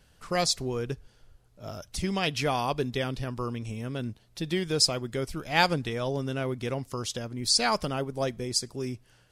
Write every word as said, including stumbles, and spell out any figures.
Crestwood uh, to my job in downtown Birmingham. And to do this, I would go through Avondale, and then I would get on First Avenue South, and I would like basically